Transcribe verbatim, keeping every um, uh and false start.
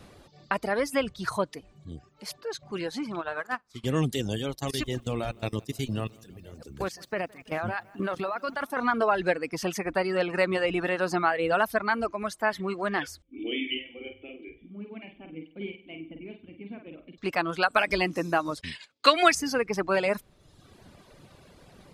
A través del Quijote. Sí. Esto es curiosísimo, la verdad. Sí, yo no lo entiendo. Yo lo estaba leyendo sí. la, la noticia y no lo termino de entender. Pues espérate, que ahora nos lo va a contar Fernando Valverde, que es el secretario del Gremio de Libreros de Madrid. Hola, Fernando, ¿cómo estás? Muy buenas. Muy bien, buenas tardes. Muy buenas tardes. Oye, la iniciativa es preciosa, pero explícanosla para que la entendamos. ¿Cómo es eso de que se puede leer